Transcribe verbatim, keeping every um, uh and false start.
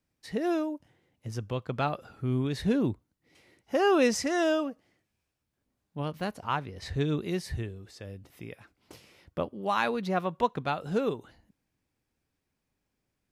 Who is a book about who is who. Who is who? Well, that's obvious. Who is who, said Thea. But why would you have a book about who?